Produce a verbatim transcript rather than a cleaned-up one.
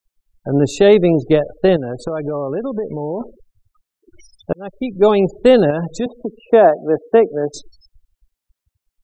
And the shavings get thinner, so I go a little bit more. And I keep going thinner just to check the thickness